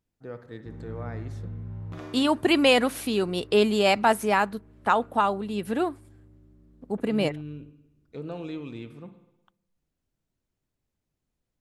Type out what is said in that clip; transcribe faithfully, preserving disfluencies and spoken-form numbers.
Eu acredito eu a isso. E o primeiro filme, ele é baseado tal qual o livro? O primeiro. Hum, eu não li o livro.